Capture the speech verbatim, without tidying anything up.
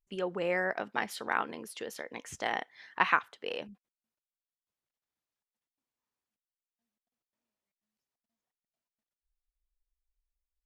be aware of my surroundings to a certain extent. I have to be.